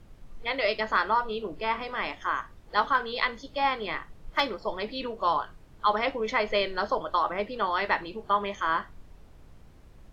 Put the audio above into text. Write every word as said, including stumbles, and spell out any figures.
งั้นเดี๋ยวเอกสารรอบนี้หนูแก้ให้ใหม่ค่ะแล้วคราวนี้อันที่แก้เนี่ยให้หนูส่งให้พี่ดูก่อนเอาไปให้คุณวิชัยเซ็นแล้วส่งมาต่อไปให้พี่น้อยแบบนี้ถูกต้องไหมคะ